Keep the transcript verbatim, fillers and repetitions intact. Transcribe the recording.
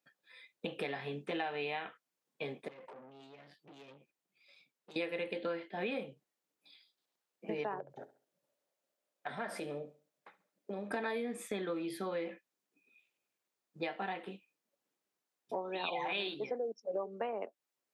en que la gente la vea, entre comillas, bien. Ella cree que todo está bien. Exacto. Eh, ajá, si no, nunca nadie se lo hizo ver, ¿ya para qué? O sea, se lo hicieron ver.